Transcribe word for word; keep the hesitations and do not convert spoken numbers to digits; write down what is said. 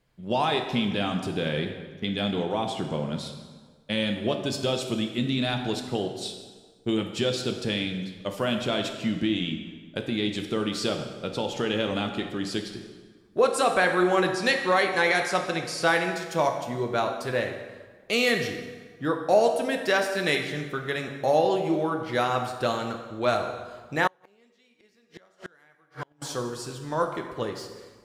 why it came down today, came down to a roster bonus, and what this does for the Indianapolis Colts, who have just obtained a franchise Q B at the age of thirty-seven. That's all straight ahead on Outkick three sixty. What's up, everyone? It's Nick Wright, and I got something exciting to talk to you about today. Angie, your ultimate destination for getting all your jobs done well. Now, Angie isn't just your average home services marketplace.